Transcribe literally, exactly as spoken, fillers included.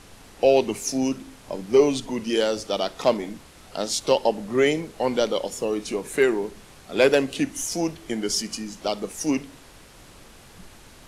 all the food of those good years that are coming, and store up grain under the authority of Pharaoh, and let them keep food in the cities, that the food